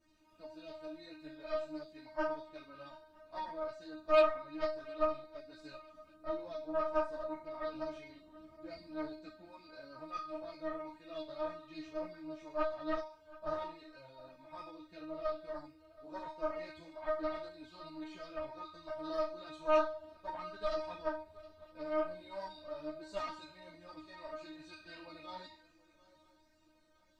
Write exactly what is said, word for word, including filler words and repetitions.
تفصيل خلية الأزمة في محافظة كربلاء. أمر السيد قائد عمليات كربلاء المقدسة اللواء قوات خاصة الركن علي الهاشمي بأن تكون هناك مبادرة من خلال طيران الجيش ورمي المنشورات على أهالي محافظة كربلاء الكرام وغرف توعيتهم بعدم نزولهم من الشارع وغلق المحلات والأسواق. طبعا بدأ الحظر من يوم بالساعة ستمئة من يوم اثنين وعشرين ستة ولغاية